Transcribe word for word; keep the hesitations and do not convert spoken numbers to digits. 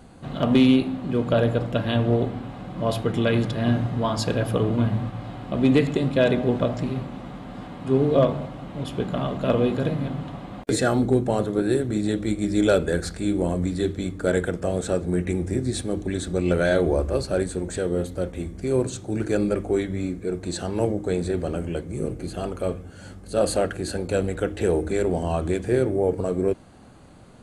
अभी जो कार्यकर्ता हैं वो हॉस्पिटलाइज्ड हैं, वहाँ से रेफ़र हुए हैं। अभी देखते हैं क्या रिपोर्ट आती है, जो होगा उस पर कार्रवाई करेंगे। शाम को पाँच बजे बीजेपी की जिला अध्यक्ष की वहाँ बीजेपी कार्यकर्ताओं के साथ मीटिंग थी, जिसमें पुलिस बल लगाया हुआ था। सारी सुरक्षा व्यवस्था ठीक थी और स्कूल के अंदर कोई भी फिर किसानों को कहीं से भनक लगी और किसान का पचास साठ की संख्या में इकट्ठे होकर वहाँ आगे थे और वो अपना विरोध